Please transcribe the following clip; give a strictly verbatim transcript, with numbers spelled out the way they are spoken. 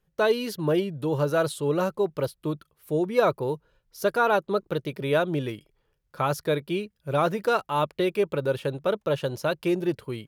सत्ताईस मई दो हजार सोलह को प्रस्तुत फ़ोबिया को सकारात्मक प्रतिक्रिया मिली, खासकर कि राधिका आप्टे के प्रदर्शन पर प्रशंसा केंद्रित हुई।